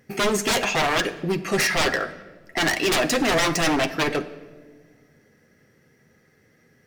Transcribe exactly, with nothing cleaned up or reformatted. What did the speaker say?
things get hard, we push harder. And, you know, it took me a long time in my career to